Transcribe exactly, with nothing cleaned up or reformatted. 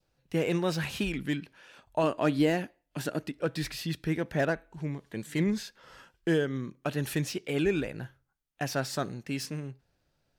Det har ændret sig helt vildt. Og, og ja, og, så, og, det, og det skal siges, pick og patter humor, den findes. Øhm, og den findes i alle lande. Altså sådan, det er sådan,